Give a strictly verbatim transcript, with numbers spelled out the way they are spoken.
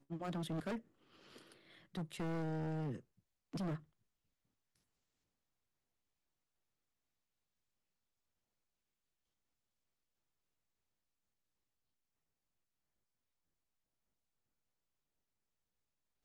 moi dans une école. Donc, euh, dis-moi.